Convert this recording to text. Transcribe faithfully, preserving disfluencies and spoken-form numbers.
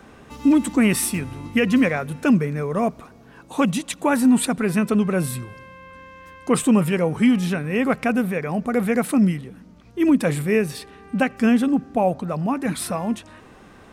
Muito conhecido e admirado também na Europa, Rodite quase não se apresenta no Brasil. Costuma vir ao Rio de Janeiro a cada verão para ver a família e muitas vezes dá canja no palco da Modern Sound